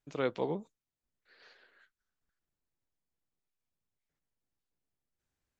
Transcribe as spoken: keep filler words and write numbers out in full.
dentro de poco.